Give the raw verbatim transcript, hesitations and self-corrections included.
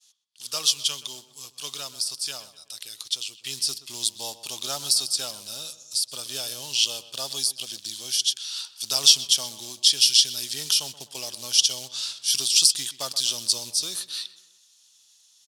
w dalszym ciągu programy socjalne, takie jak chociażby pięćset plus, bo programy socjalne sprawiają, że Prawo i Sprawiedliwość w dalszym ciągu cieszy się największą popularnością wśród wszystkich partii rządzących